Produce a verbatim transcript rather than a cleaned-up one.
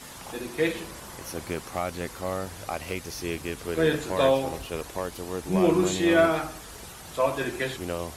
Dedication. It's a good project car. I'd hate to see it get put in the parts, but I'm sure the parts are worth a lot of money. You know,